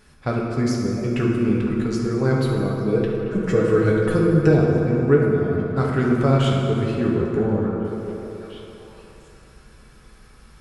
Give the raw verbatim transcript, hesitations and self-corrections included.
Had a policeman intervened because their lamps were not lit, Hoopdriver had cut them down and ridden on after the fashion of a hero born.